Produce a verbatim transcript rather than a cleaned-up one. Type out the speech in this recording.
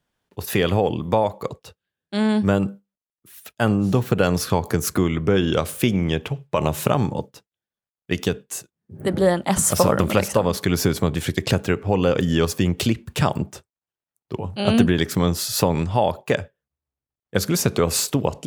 åt fel håll bakåt. Mm. Men ändå för den saken skulle böja fingertopparna framåt. Vilket det blir en S-form. Alltså, de flesta liksom. av oss skulle se ut som att vi försökte klättra upp, hålla i oss vid en klippkant. Då. Mm. Att det blir liksom en sån hake. Jag skulle säga att du har ståtligt